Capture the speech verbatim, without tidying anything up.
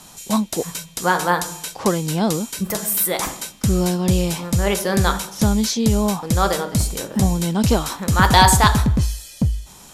ワンコ。ワンワン。これ似合う？どっせ。具合悪い。無理すんな。寂しいよ。なでなでしてやる。もう寝なきゃ。また明日。